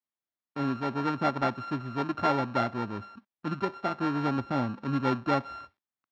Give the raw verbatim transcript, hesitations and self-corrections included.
And he's like, we're going to talk about decisions. Let me call up Doc Rivers. And he gets Doc Rivers on the phone, and he like gets